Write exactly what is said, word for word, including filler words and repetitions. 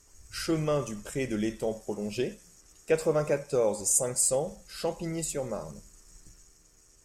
Chemin du Pré de l'Étang Prolongé, quatre-vingt-quatorze, cinq cents Champigny-sur-Marne